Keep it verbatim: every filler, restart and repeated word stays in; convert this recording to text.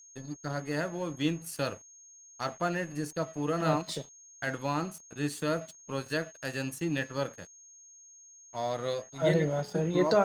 कहा गया है वो विंडसर्फ। आर्पानेट जिसका पूरा नाम अच्छा। Advance research project agency network है। और ये, ये तो